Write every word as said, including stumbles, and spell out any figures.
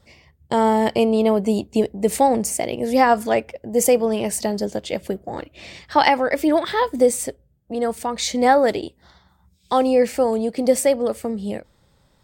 Uh, in, you know, the, the, the phone settings. We have, like, disabling accidental touch if we want. However, if you don't have this, you know, functionality on your phone, you can disable it from here.